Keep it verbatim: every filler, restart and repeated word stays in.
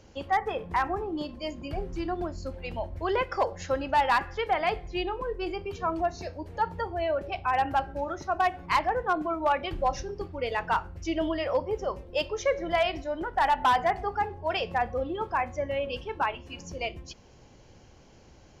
নেতাদের এমনই নির্দেশ দিলেন তৃণমূল সুপ্রিমো। উল্লেখ্য, শনিবার রাত্রিবেলায় তৃণমূল বিজেপি সংঘর্ষে উত্তপ্ত হয়ে ওঠে আরামবাগ পৌরসভার এগারো নম্বর ওয়ার্ডের বসন্তপুর এলাকা। তৃণমূলের অভিযোগ, একুশে জুলাইয়ের জন্য তারা বাজার দোকান করে তা দলীয় কার্যালয়ে রেখে বাড়ি ফিরছিলেন।